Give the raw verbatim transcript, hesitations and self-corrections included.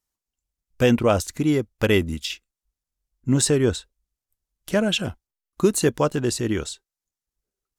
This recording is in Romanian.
pentru a scrie predici. Nu serios. Chiar așa, cât se poate de serios.